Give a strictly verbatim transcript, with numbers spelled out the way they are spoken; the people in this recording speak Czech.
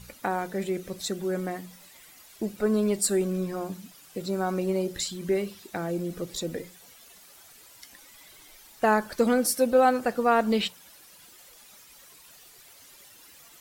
a každý potřebujeme úplně něco jiného. Každý máme jiný příběh a jiný potřeby. Tak tohle to byla taková dnešní